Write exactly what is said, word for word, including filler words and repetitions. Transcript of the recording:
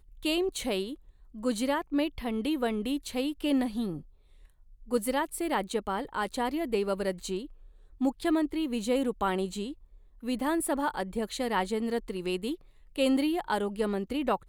केम छै, गुजरात में ठंडी वंडी छै के नहीं गुजरातचे राज्यपाल आचार्य देवव्रतजी, मुख्यमंत्री विजय रुपाणीजी, विधानसभा अध्यक्ष राजेंद्र त्रिवेदी, केंद्रीय आरोग्य मंत्री डॉ.